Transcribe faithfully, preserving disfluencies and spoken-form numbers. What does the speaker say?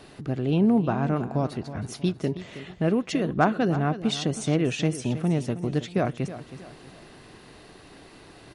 U Berlinu baron Gottfried van Swieten naručio od Bacha da napiše seriju šest simfonija za gudački orkestar.